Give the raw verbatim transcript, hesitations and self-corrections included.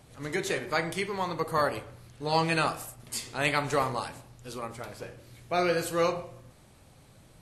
I'm in good shape. If I can keep him on the Bacardi long enough, I think I'm drawn live, is what I'm trying to say. By the way, this robe,